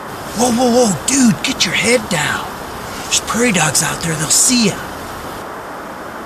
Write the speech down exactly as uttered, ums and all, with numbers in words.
Whoa, whoa, whoa, dude, get your head down. There's prairie dogs out there, they'll see ya.